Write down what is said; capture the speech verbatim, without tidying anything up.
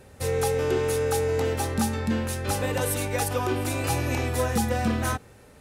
Pero sigues conmigo eterna.